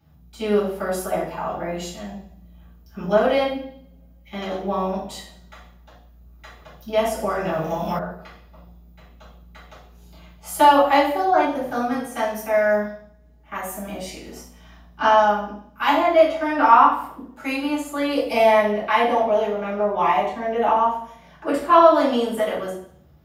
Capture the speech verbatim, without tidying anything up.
do a first layer calibration. I'm loaded and it won't, yes or no won't work. So I feel like the filament sensor has some issues. Um, I had it turned off previously and I don't really remember why I turned it off, which probably means that it was